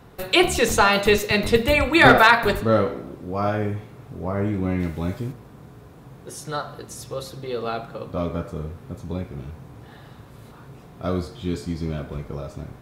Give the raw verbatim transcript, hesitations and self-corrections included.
It's your scientist, and today we are bro, back with. Bro, why, why are you wearing a blanket? It's not. It's supposed to be a lab coat. Dog, that's a that's a blanket, man. I was just using that blanket last night.